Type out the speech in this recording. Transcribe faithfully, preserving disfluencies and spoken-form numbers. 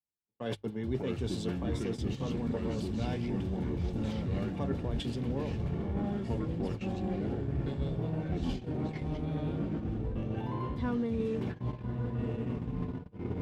price would be. We think this is a price that's probably one of the most valued uh, putter collections in the world. How many